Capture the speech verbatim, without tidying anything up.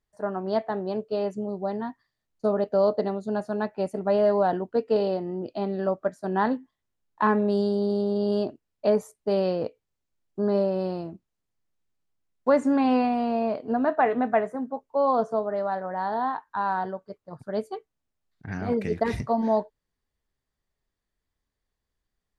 gastronomía también, que es muy buena. Sobre todo tenemos una zona que es el Valle de Guadalupe, que en, en lo personal a mí este, me, pues me, no me, pare, me parece un poco sobrevalorada a lo que te ofrecen. Ah, ok, Necesitas ok. como